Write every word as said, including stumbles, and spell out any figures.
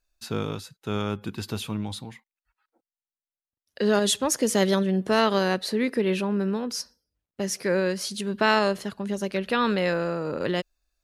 ce cette, heu, détestation du mensonge? Heu, je pense que ça vient d'une peur, heu, absolue que les gens me mentent. Parce que si tu peux pas, heu, faire confiance à quelqu'un, mais heu, la